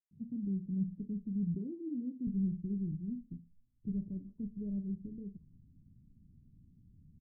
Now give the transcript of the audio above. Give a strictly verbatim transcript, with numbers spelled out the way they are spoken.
a cabeça, mas se tu conseguir dois minutos de refúgio disso, tu já pode se considerar vencedor.